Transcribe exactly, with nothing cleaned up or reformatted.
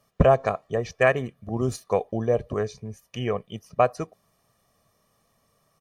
Praka jaisteari buruzko ulertu ez nizkion hitz batzuk